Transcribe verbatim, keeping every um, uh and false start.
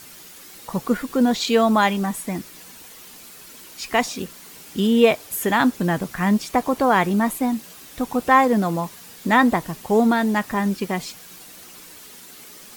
克服のしようもありません。しかし、いいえ、スランプなど感じたことはありませんと答えるのもなんだか高慢な感じがし、